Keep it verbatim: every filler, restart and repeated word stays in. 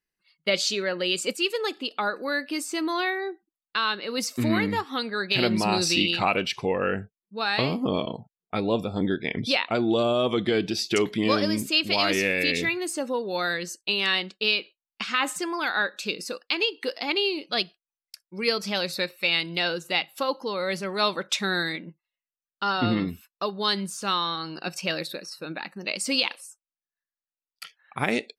that she released. It's even like the artwork is similar. Um, it was for mm. the Hunger Games kind of mossy movie. Cottagecore. What? Oh, I love the Hunger Games. Yeah. I love a good dystopian Well, it was safe. Y A. It was featuring the Civil Wars, and it has similar art too. So any any like real Taylor Swift fan knows that Folklore is a real return of mm-hmm. a one song of Taylor Swift's from back in the day. So yes. I